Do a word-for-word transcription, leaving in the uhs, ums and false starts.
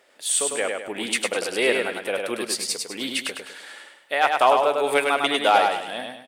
sobre a política brasileira, na literatura de ciência política, é a tal da governabilidade, né?